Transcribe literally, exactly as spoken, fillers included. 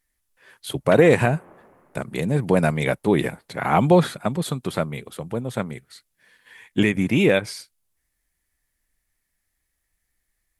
Su pareja también es buena amiga tuya. O sea, ambos, ambos son tus amigos, son buenos amigos. ¿Le dirías